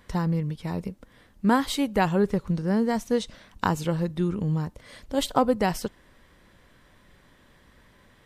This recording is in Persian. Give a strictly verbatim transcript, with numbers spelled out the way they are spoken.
تعمیر میکردیم. مهشید در حال تکون دادن دستش از راه دور اومد. داشت آب دست